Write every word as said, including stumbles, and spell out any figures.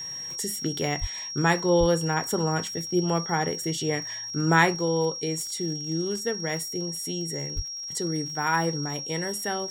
to speak at. My goal is not to launch fifty more products this year. My goal is to use the resting season to revive my inner self